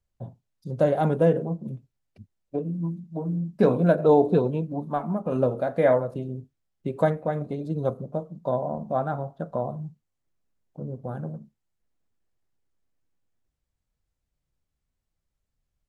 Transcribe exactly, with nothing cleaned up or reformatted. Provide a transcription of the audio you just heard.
Miền Tây, à miền Tây đúng không? Bún bún kiểu như là đồ kiểu như bún mắm hoặc là lẩu cá kèo là thì thì quanh quanh cái Dinh Hợp nó có có quán nào không? Chắc có có nhiều quán đúng không?